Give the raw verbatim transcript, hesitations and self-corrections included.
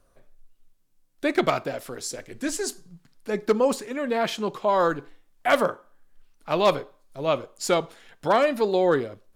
Think about that for a second. This is like the most international card ever. I love it. I love it. So Brian Viloria